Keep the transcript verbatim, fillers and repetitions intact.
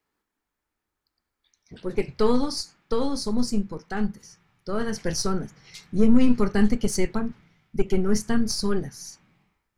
Porque todos, todos somos importantes, todas las personas. Y es muy importante que sepan de que no están solas.